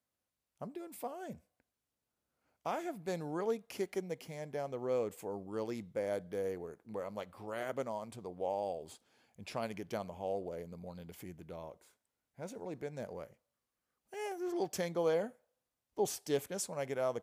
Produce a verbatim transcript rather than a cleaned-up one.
I'm doing fine. I have been really kicking the can down the road for a really bad day where, where I'm like grabbing onto the walls and trying to get down the hallway in the morning to feed the dogs. Hasn't really been that way. Eh, there's a little tingle there, a little stiffness when I get out of the